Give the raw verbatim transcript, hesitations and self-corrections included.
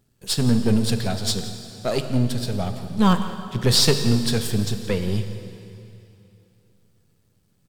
simpelthen bliver nødt til at klare sig selv. Der er ikke nogen til at tage vare på dem. Nej. De bliver selv nødt til at finde tilbage